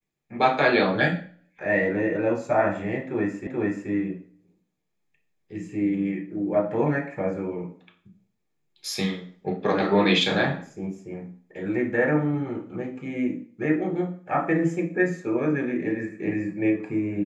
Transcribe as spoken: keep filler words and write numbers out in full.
Um batalhão, né? É, ele, é ele é o sargento, esse, esse, esse, o ator, né, que faz o, Sim, o o protagonista, protagonista, né? sim, sim. Ele lidera um, meio que, meio um, um- apenas cinco pessoas, ele, eles, eles meio que